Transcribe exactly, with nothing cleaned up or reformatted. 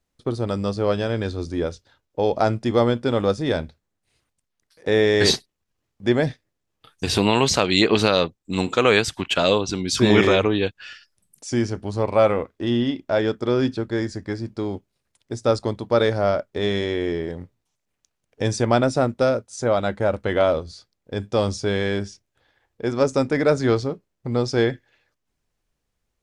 personas no se bañan en esos días. O antiguamente no lo hacían. Eh, Es- dime. Eso no lo sabía, o sea, nunca lo había escuchado, se me hizo muy Sí, raro ya. sí, se puso raro. Y hay otro dicho que dice que si tú estás con tu pareja eh, en Semana Santa, se van a quedar pegados. Entonces, es bastante gracioso. No sé.